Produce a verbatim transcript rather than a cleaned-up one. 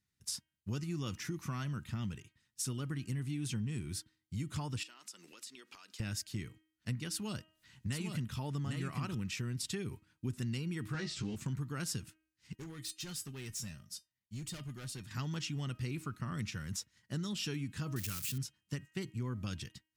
Whether you love true crime or comedy, celebrity interviews or news, you call the shots on what's in your podcast queue. And guess what? Now guess you what? can call them on now your auto can... insurance too with the Name Your Price tool from Progressive. It works just the way it sounds. You tell Progressive how much you want to pay for car insurance, and they'll show you coverage options that fit your budget.